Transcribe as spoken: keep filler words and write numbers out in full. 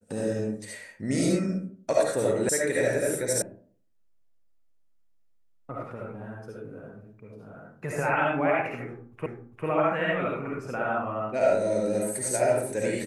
آه، مين اكتر لاعب سجل اهداف في كاس العالم؟ أكتر لاعب سجل أهداف في كأس العالم كأس العالم واحد، بطولة واحدة يعني ولا كل كأس العالم؟ لا، ده, ده في كاس العالم في التاريخ.